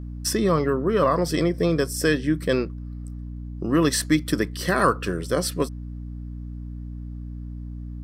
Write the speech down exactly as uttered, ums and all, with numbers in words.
see on your reel. I don't see anything that says you can really speak to the characters. That's what